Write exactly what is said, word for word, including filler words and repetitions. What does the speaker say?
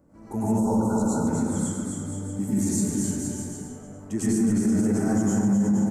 Convoca os anjos e vistes, dizendo